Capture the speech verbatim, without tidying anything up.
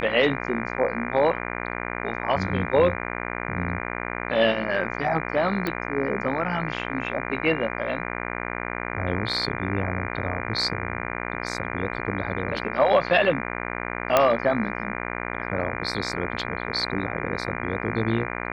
في عيلة الفور وفي عصر الفور. آه في حكام بتدورها مش مش قد كده، فاهم؟ بص دي يعني انت لو بص السلبيات في كل حاجة مش لكن هو بتخلص. فعلا اه كمل كمل. احنا لو بص للسلبيات مش هتخلص، كل حاجة لها سلبيات وإيجابيات.